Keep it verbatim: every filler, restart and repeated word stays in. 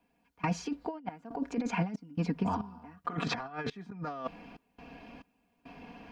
다 씻고 나서 꼭지를 잘라주는 게 좋겠습니다. 아, 그렇게 잘 씻은 다음